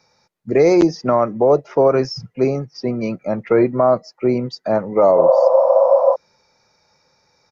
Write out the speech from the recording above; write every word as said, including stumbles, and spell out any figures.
Gray is known both for his clean singing and trademark screams and growls.